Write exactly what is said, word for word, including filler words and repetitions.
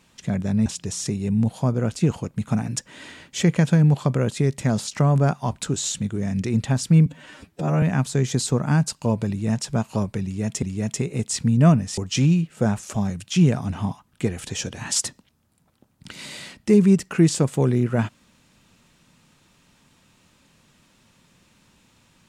کردن نسل مخابراتی خود می کنند. شرکت‌های مخابراتی تلسترا و آپتوس می گویند این تصمیم برای افزایش سرعت، قابلیت و قابلیت اطمینان فور جی و فایو جی آنها گرفته شده است. دیوید کریستوفولی رهبر